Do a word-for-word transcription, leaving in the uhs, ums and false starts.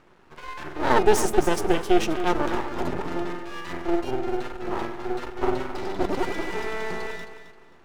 Oh, this is the best vacation ever.